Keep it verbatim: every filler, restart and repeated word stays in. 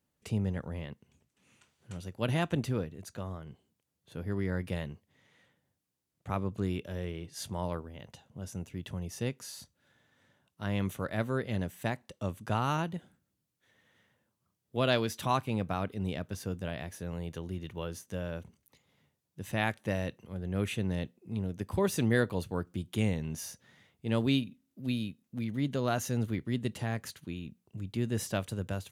fifteen-minute rant. And I was like, what happened to it? It's gone. So here we are again. Probably a smaller rant. Lesson three twenty-six. I am forever an effect of God. What I was talking about in the episode that I accidentally deleted was the the fact that, or the notion that, you know, the Course in Miracles work begins. You know, we we we read the lessons, we read the text, we we do this stuff to the best of